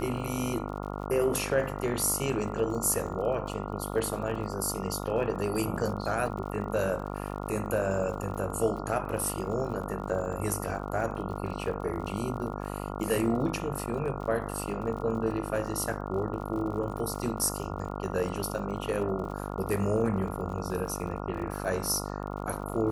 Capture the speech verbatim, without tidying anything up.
ele é o Shrek terceiro, entra Lancelot, entra uns personagens assim na história, daí o Encantado tenta, tenta, tenta voltar pra Fiona, tenta resgatar tudo que ele tinha perdido, e daí o último filme, o quarto filme, é quando ele faz esse acordo com o Rumpelstiltskin, né, que daí justamente é o, o demônio, vamos dizer assim, né, que ele faz acordo